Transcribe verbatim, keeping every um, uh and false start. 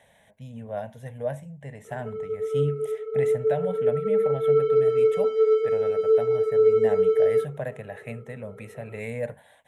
activa, entonces lo hace interesante y así presentamos la misma información que tú me has dicho, pero la tratamos de hacer dinámica. Eso es para que la gente lo empiece a leer